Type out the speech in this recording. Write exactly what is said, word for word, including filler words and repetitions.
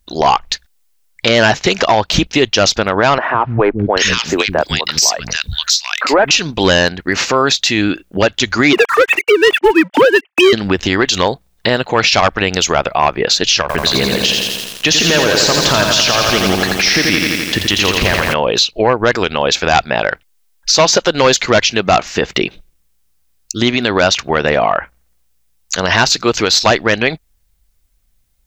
locked. And I think I'll keep the adjustment around halfway point and see what that looks like. Correction blend refers to what degree in with the original, and of course sharpening is rather obvious. It sharpens the image. Just remember that sometimes sharpening will contribute to digital camera noise, or regular noise for that matter. So I'll set the noise correction to about fifty, leaving the rest where they are. And it has to go through a slight rendering